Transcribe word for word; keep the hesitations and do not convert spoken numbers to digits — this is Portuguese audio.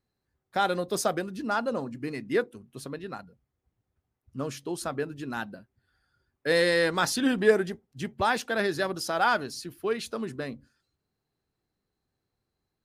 Cara, eu não tô sabendo de nada, não. De Benedetto, não tô sabendo de nada. Não estou sabendo de nada. É, Marcílio Ribeiro, de, de plástico era reserva do Saravia? Se foi, estamos bem.